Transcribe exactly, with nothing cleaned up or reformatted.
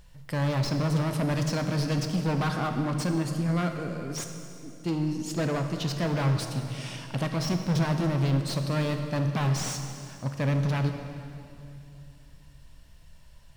Já jsem byla zrovna v Americe na prezidentských volbách a moc jsem nestíhala ty, sledovat ty české události. A tak vlastně pořádně nevím, co to je ten pes, o kterém pořád